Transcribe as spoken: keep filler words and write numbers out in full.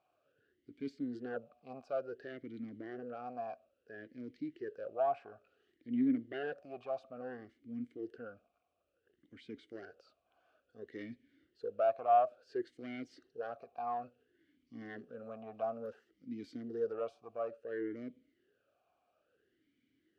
The piston is now inside the tank. It is now bottomed on that, that L T kit, that washer. And you're going to back the adjustment off one full turn, or six flats. Okay, so back it off, six flats, lock it down, um, and when you're done with the assembly of the rest of the bike, fire it up.